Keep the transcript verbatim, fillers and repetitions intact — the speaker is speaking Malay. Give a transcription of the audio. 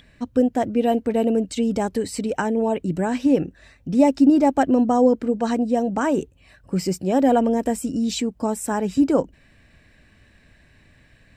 Pentadbiran Perdana Menteri Datuk Seri Anwar Ibrahim diyakini dapat membawa perubahan yang baik, khususnya dalam mengatasi isu kos sara hidup.